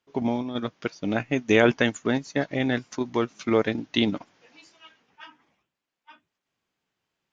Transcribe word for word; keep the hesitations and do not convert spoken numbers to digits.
como uno de los personajes de alta influencia en el fútbol florentino.